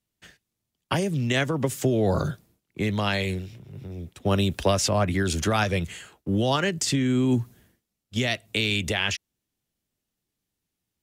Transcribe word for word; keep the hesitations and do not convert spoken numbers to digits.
I have never before in my twenty plus odd years of driving wanted to get a dash